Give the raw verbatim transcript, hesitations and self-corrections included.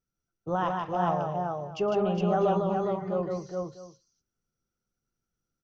Black hell, joining yellow, yellow ghosts.